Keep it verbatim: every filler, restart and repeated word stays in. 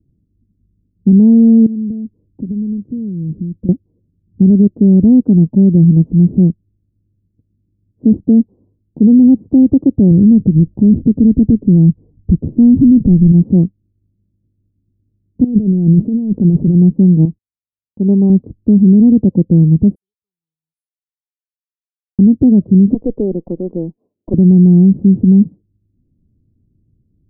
名前を呼んで子供の注意を引いて、なるべく穏やかな声で話しましょう。そして、子供が伝えたことをうまく実行してくれたときは、たくさん褒めてあげましょう。態度には見せないかもしれませんが、子供はきっと褒められたことをまた、あなたが気にかけていることで、子供も安心します。